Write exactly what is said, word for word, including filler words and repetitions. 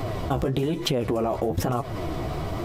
यहाँ पर delete chat वाला ऑप्शन आप